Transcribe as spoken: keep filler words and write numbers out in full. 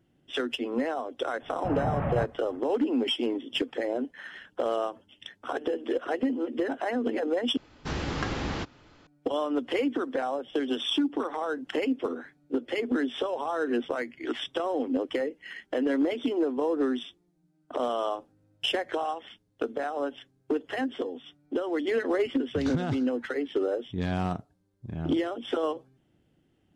Searching now, I found out that uh, voting machines in Japan, uh, I, did, I didn't, did, I don't think I mentioned. Well, on the paper ballots, there's a super hard paper. The paper is so hard, it's like stone, okay? And they're making the voters uh, check off the ballots with pencils. In other words, you didn't erase this thing, there'd be no trace of this. Yeah, yeah. You know, so